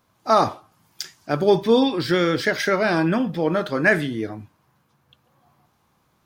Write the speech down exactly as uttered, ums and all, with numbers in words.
Ah! à propos, je chercherais un nom pour notre navire.